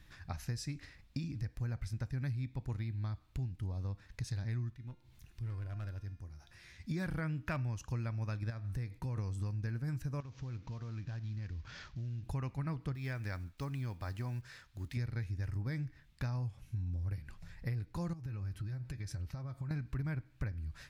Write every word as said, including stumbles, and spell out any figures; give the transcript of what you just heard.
Accesi, y después las presentaciones y popurrí más puntuado, que será el último programa de la temporada. Y arrancamos con la modalidad de coros, donde el vencedor fue el coro El Gallinero, un coro con autoría de Antonio Bayón Gutiérrez y de Rubén Cao Moreno, el coro de los estudiantes que se alzaba con el primer premio,